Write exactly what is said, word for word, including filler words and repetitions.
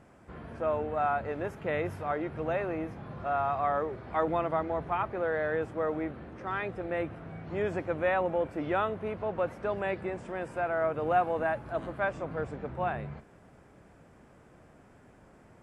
So uh, in this case, our ukuleles uh, are, are one of our more popular areas where we're trying to make music available to young people, but still make instruments that are at a level that a professional person could play.